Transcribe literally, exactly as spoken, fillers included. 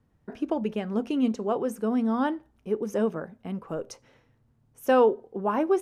people began looking into what was going on, it was over, end quote. So why was